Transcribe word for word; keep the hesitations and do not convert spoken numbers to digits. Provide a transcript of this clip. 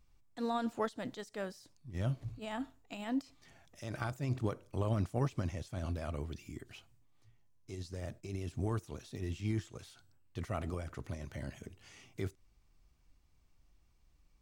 And law enforcement just goes, yeah. Yeah, and? And I think what law enforcement has found out over the years is that it is worthless, it is useless to try to go after Planned Parenthood. If